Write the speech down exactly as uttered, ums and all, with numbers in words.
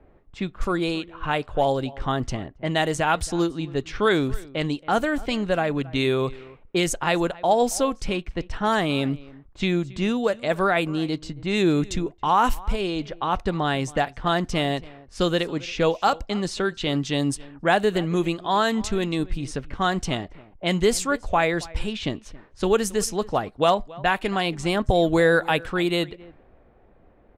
to create high quality content. And that is absolutely the truth. And the other thing that I would do is I would also take the time to do whatever I needed to do to off-page optimize that content so that it would show up in the search engines rather than moving on to a new piece of content. And this requires patience. So what does this look like? Well, back in my example where I created